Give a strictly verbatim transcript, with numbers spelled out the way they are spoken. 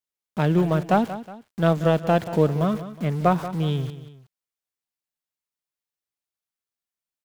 aloo matar, navratan korma, and banh mi.